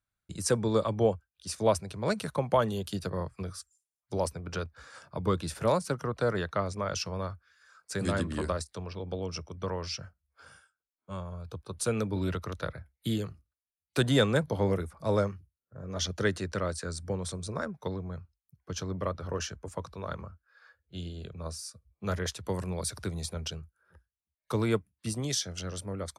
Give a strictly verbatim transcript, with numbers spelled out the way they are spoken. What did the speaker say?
І це були або якісь власники маленьких компаній, які типу, в них власний бюджет, або якийсь фріланс-рекрутер, яка знає, що вона цей найм продасть тому ж лоболоджику дорожче. А, тобто це не були рекрутери. І тоді я не поговорив, але наша третя ітерація з бонусом за найм, коли ми почали брати гроші по факту найма, і в нас нарешті повернулася активність на джин. Коли я пізніше вже розмовляв з